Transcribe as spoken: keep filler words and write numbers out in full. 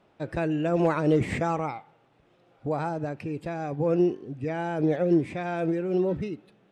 تكلم عن الشرع، وهذا كتاب جامع شامل مفيد.